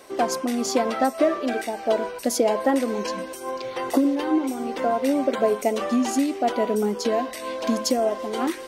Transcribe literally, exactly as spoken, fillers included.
tas pengisian tabel indikator kesehatan remaja guna memonitoring perbaikan gizi pada remaja di Jawa Tengah